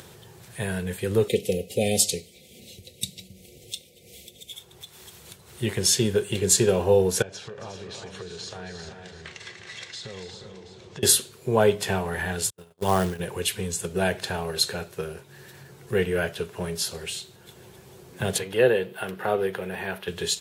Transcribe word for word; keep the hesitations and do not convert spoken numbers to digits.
And if you look at the plastic, you can see that you can see the holes. That's for obviously for the siren. So this white tower has the alarm in it, which means the black tower's got the radioactive point source. Now to get it, I'm probably going to have to just